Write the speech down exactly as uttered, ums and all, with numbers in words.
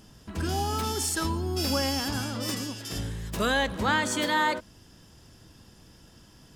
Go so well, but why should I